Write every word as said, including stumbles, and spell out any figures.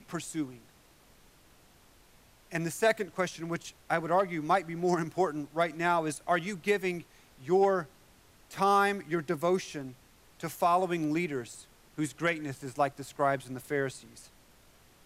pursuing? And the second question, which I would argue might be more important right now, is are you giving your time, your devotion to following leaders whose greatness is like the scribes and the Pharisees?